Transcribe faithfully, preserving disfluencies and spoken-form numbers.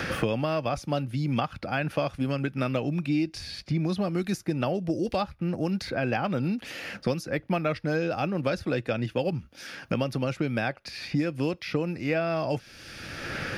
Firma, was man wie macht, einfach, wie man miteinander umgeht, die muss man möglichst genau beobachten und erlernen. Sonst eckt man da schnell an und weiß vielleicht gar nicht warum. Wenn man zum Beispiel merkt, hier wird schon eher auf